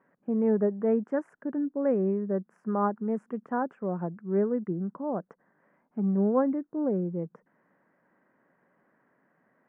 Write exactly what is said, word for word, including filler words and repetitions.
He knew that they just couldn't believe that smart Mister Turtle had really been caught, and no one did believe it.